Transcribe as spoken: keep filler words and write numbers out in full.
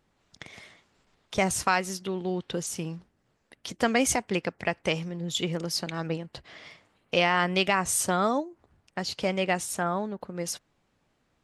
que é as fases do luto, assim, que também se aplica para términos de relacionamento. É a negação, acho que é a negação no começo,